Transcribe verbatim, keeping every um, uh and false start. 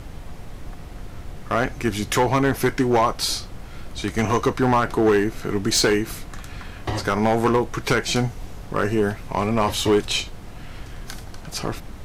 Right, gives you twelve fifty watts, so you can hook up your microwave. It'll be safe. It's got an overload protection right here, on and off switch. That's our